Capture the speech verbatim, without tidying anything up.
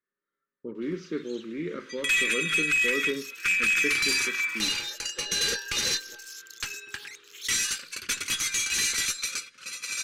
Maurice de Broglie erforschte Röntgen, Deutung und Spektroskopie.